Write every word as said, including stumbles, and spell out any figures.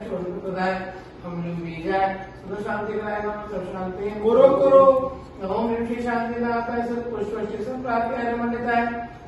शांति करो करो ओम शांति पुष्प प्राप्ति मंडित है।